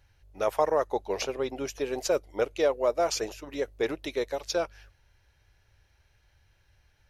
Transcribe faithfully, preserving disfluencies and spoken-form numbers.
Nafarroako kontserba industriarentzat merkeagoa da zainzuriak Perutik ekartzea